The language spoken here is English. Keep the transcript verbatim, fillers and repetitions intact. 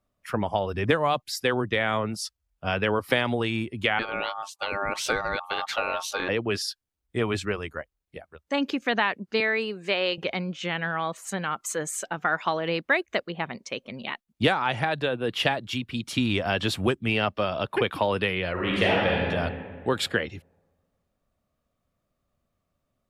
from a holiday. There were ups, there were downs, uh, there were family gatherings, there were sailing adventures. It was, it was really great. Yeah. Really. Thank you for that very vague and general synopsis of our holiday break that we haven't taken yet. Yeah, I had uh, the Chat G P T uh, just whip me up a, a quick holiday uh, recap, and uh, works great.